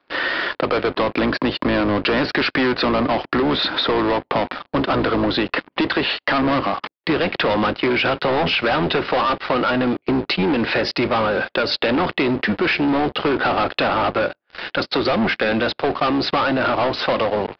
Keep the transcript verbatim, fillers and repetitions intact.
Dabei wird dort längst nicht mehr nur Jazz gespielt, sondern auch Blues, Soul, Rock, Pop und andere Musik. Dietrich Karl Meurer. Direktor Mathieu Jaton schwärmte vorab von einem intimen Festival, das dennoch den typischen Montreux-Charakter habe. Das Zusammenstellen des Programms war eine Herausforderung.